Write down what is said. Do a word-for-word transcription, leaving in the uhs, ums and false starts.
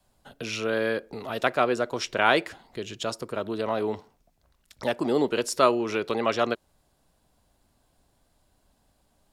že aj taká vec ako štrajk, keďže častokrát ľudia majú nejakú milnú predstavu, že to nemá žiadne